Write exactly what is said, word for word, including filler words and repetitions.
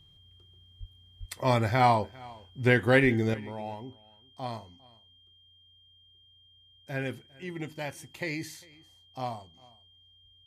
on how they're grading them wrong. Um, and if even if that's the case, um,